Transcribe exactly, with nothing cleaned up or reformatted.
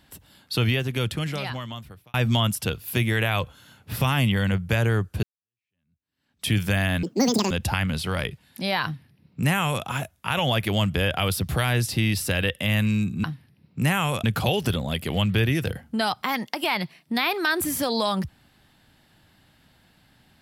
So if you had to go two hundred dollars yeah. more a month for five months to figure it out, fine, you're in a better position to then the time is right. Yeah. Now, I, I don't like it one bit. I was surprised he said it. And uh. now Nicole didn't like it one bit either. No. And again, nine months is a long